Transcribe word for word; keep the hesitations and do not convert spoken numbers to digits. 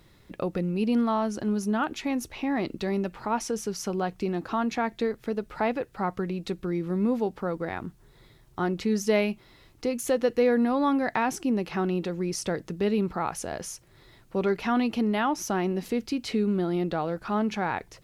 open meeting laws and was not transparent during the process of selecting a contractor for the private property debris removal program. On Tuesday, Diggs said that they are no longer asking the county to restart the bidding process. Boulder County can now sign the fifty-two million dollars contract.